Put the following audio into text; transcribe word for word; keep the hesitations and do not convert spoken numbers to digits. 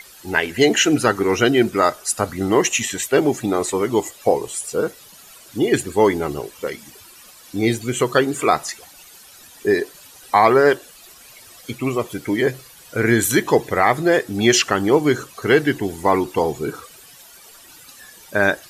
Największym zagrożeniem dla stabilności systemu finansowego w Polsce nie jest wojna na Ukrainie, nie jest wysoka inflacja, ale, i tu zacytuję, ryzyko prawne mieszkaniowych kredytów walutowych